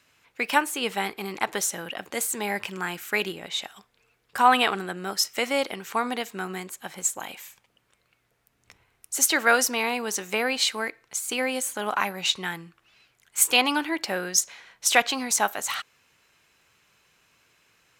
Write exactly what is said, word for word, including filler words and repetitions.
recounts the event in an episode of This American Life radio show, calling it one of the most vivid and formative moments of his life. Sister Rosemary was a very short, serious little Irish nun, standing on her toes, stretching herself as high